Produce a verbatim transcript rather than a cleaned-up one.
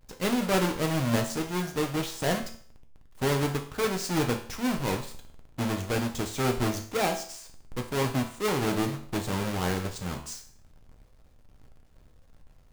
To anybody any messages they wish sent, for with the courtesy of a true host, he was ready to serve his guests before he forwarded his own wireless notes.